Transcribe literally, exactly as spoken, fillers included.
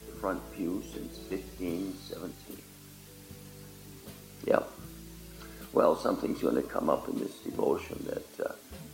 the front pew since fifteen seventeen. Yep. Well, something's going to come up in this devotion that uh,